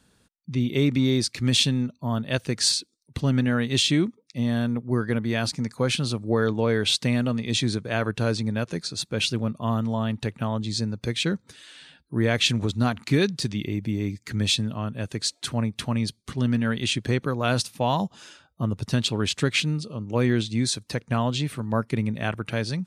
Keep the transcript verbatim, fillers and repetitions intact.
the A B A's Commission on Ethics preliminary issue, and we're going to be asking the questions of where lawyers stand on the issues of advertising and ethics, especially when online technology is in the picture. Reaction was not good to the A B A Commission on Ethics twenty twenty's preliminary issue paper last fall on the potential restrictions on lawyers' use of technology for marketing and advertising.